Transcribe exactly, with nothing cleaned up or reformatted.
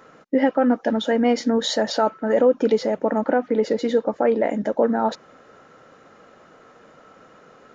Ühe kannatanu sai mees nõusse saatma erootilise ja pornograafilise sisuga faile enda kolmeaastasele poisile.